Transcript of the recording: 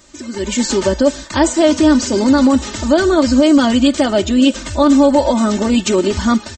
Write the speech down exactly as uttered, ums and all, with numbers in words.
گزارش صحبت‌ها از حیات همسالانمان و موضوعهای مورد توجه آنها و آهنگ‌های جالب هم